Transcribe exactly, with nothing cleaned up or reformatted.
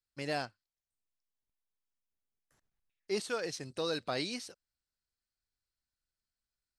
Mirá, ¿eso es en todo el país?